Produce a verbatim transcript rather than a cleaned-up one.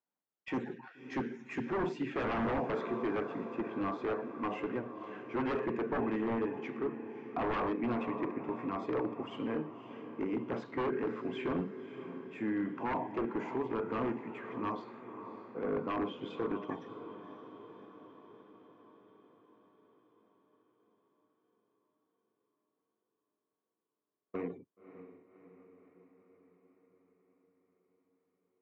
Tu, tu, tu peux aussi faire un don parce que tes activités financières marchent bien. Je veux dire que tu n'es pas obligé, tu peux avoir une activité plutôt financière ou professionnelle et parce qu'elle fonctionne, tu prends quelque chose là-dedans et puis tu finances euh, dans le sous-sol de ton.